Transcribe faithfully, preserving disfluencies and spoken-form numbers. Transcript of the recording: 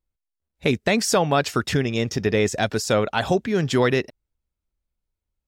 Hey, thanks so much for tuning in to today's episode. I hope you enjoyed it.